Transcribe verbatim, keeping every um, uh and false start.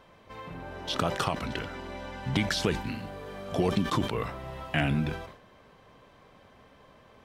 Scott Carpenter, Deke Slayton, Gordon Cooper, and